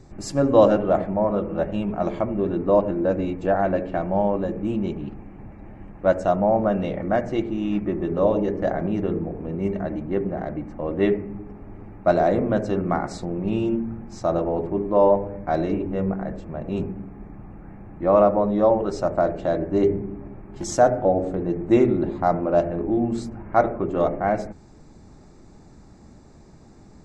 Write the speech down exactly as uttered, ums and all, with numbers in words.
بسم الله الرحمن الرحیم. الحمد لله الذي جعل کمال دینه و تمام نعمته به ولایت امیر المؤمنین علی بن ابی طالب و الائمة المعصومین صلوات الله علیهم اجمعین. یا ربان یار سفر کرده که صد قافل دل همراه اوست هر کجا هست.